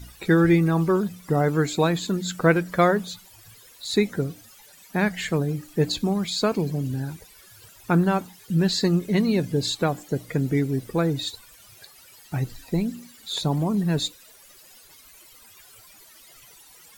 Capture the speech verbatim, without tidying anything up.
security number, driver's license, credit cards? Seeker: Actually, it's more subtle than that. I'm not missing any of this stuff that can be replaced. I think someone has